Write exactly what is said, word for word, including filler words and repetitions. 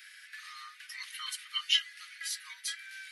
broadcast production that it's got.